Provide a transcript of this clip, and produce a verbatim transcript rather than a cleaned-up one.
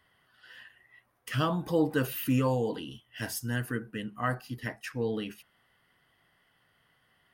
Campo de' Fiori has never been architecturally